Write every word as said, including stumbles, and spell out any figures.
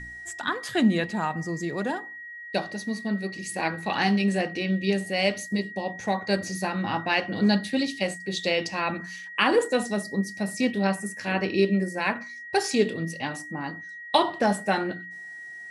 antrainiert haben, Susi, oder? Doch, das muss man wirklich sagen. Vor allen Dingen, seitdem wir selbst mit Bob Proctor zusammenarbeiten und natürlich festgestellt haben, alles das, was uns passiert, du hast es gerade eben gesagt, passiert uns erstmal. Ob das dann